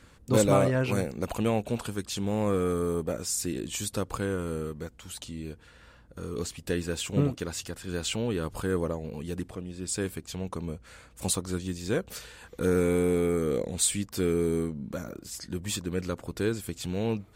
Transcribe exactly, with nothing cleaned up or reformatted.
dans bah, ce la, mariage. Ouais, la première rencontre, effectivement, euh, bah, c'est juste après euh, bah, tout ce qui est euh, hospitalisation, mmh. donc il y a la cicatrisation, et après, voilà, il y a des premiers essais, effectivement, comme euh, François-Xavier disait. Euh, ensuite, euh, bah, le but, c'est de mettre la prothèse, effectivement,